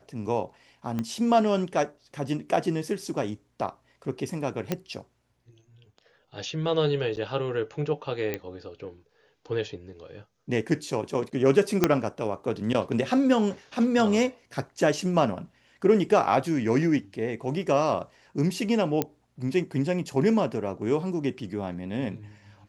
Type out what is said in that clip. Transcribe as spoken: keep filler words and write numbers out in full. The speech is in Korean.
같은 거 한 십만 원까지는 쓸 수가 있다. 그렇게 생각을 했죠. 아, 십만 원이면 이제 하루를 풍족하게 거기서 좀 보낼 수 있는 거예요? 네, 그렇죠. 저 여자친구랑 갔다 왔거든요. 근데 한 명, 한 명에 어. 각자 십만 원. 그러니까 아주 여유 있게 거기가 음식이나 뭐 굉장히 굉장히 저렴하더라고요. 한국에 비교하면은. 음.